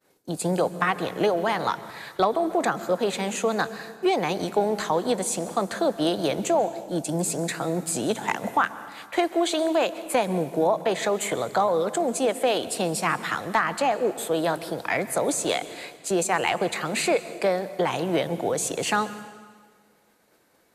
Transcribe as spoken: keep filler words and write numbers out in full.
已经有 八点六万了。劳动部长何佩珊说呢，越南移工逃逸的情况特别严重，已经形成集团化。推估是因为在母国被收取了高额中介费，欠下庞大债务，所以要铤而走险。接下来会尝试跟来源国协商。